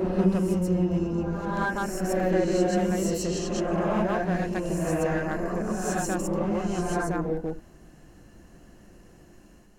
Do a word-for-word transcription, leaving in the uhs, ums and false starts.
to między innymi artyst zajmujący się sztuczki rowerowe na takich miejscach jak Obcy Saski, w Zamku.